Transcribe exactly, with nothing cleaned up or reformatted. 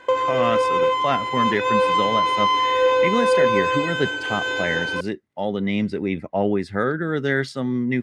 costs or the platform differences, all that stuff. Maybe let's start here. Who are the top players? Is it all the names that we've always heard, or are there some new